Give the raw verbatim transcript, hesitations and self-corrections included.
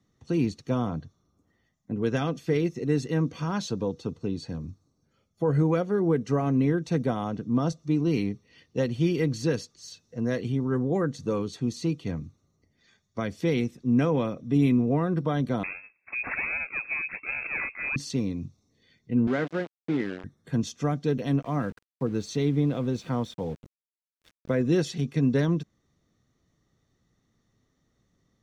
pleased God. And without faith it is impossible to please him. For whoever would draw near to God must believe that he exists and that he rewards those who seek him. By faith, Noah, being warned by God, seen, in reverent fear, constructed an ark for the saving of his household. By this he condemned